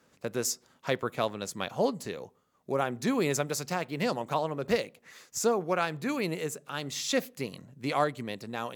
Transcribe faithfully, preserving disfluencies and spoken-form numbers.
that this hyper-Calvinist might hold to. What I'm doing is I'm just attacking him. I'm calling him a pig. So what I'm doing is I'm shifting the argument and now